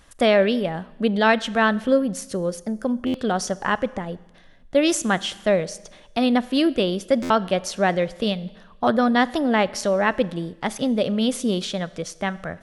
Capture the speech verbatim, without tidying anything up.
diarrhea with large brown fluid stools and complete loss of appetite. There is much thirst, and in a few days the dog gets rather thin, although nothing like so rapidly as in the emaciation of distemper.